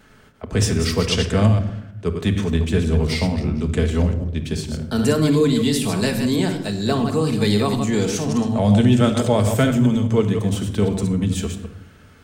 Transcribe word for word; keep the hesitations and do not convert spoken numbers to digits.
Après, c'est le choix de chacun d'opter pour des pièces de rechange d'occasion ou des pièces neuves. Un dernier mot, Olivier, sur l'avenir. Là encore, il va y avoir du changement. Alors, en deux mille vingt-trois, fin du monopole des constructeurs automobiles sur